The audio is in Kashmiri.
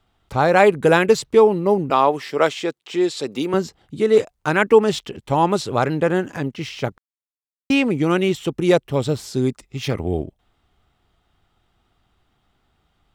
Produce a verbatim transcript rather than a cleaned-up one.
تھایرایِڑ گلینڈس پیوٚو نوٚو ناو شُراہ شیتھ چہِ صٔدی منٛز ییٚلہِ اناٹومسٹ تھامس وارٹنن امِچ شکٕل قدیم یونٲنی سپر یاتھوسس سۭتۍ ہشر ہوو۔